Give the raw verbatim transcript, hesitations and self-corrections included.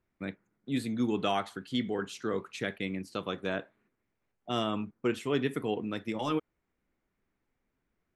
like using Google Docs for keyboard stroke checking and stuff like that. Um, but it's really difficult, and like the only way